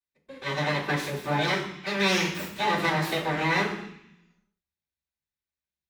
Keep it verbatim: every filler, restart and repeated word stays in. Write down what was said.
I got a question for you. How many do you fell asleep around?